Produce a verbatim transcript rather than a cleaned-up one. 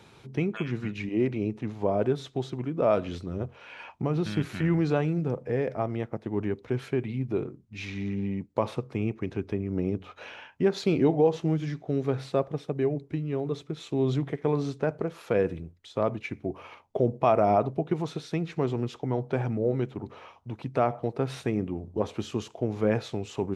Tento dividir ele entre várias possibilidades, né? Mas assim, Uhum. filmes ainda é a minha categoria preferida de passatempo, entretenimento. E assim, eu gosto muito de conversar para saber a opinião das pessoas e o que é que elas até preferem, sabe? Tipo, comparado, porque você sente mais ou menos como é um termômetro do que está acontecendo. As pessoas conversam sobre